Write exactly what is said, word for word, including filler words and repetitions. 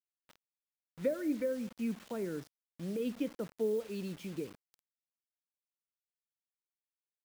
Very, very few players make it the full eighty-two games.